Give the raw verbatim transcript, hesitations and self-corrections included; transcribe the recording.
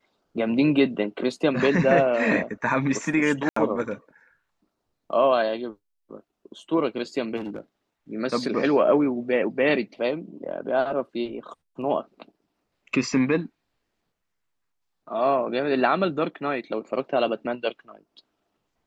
جامدين جدا. كريستيان بيل ده انت حمستني أس- جدا اسطوره. عامة. اه هيعجبك. اسطوره كريستيان بيل ده، بيمثل طب حلو قوي وبا- وبارد، فاهم يعني، بيعرف يخنقك. كريستيان بيل. اه جامد، اللي عمل دارك نايت، لو اتفرجت على باتمان دارك نايت.